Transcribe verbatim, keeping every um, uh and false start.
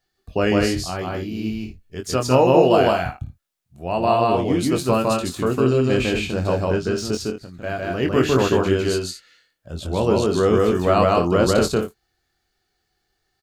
Place, that is, it's, it's a mobile app. Voila will use the funds to further the mission to help businesses combat labor shortages, as well as grow throughout the rest of